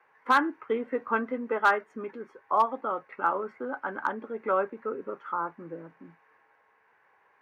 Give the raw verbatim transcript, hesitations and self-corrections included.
Pfandbriefe konnten bereits mittels Orderklausel an andere Gläubiger übertragen werden.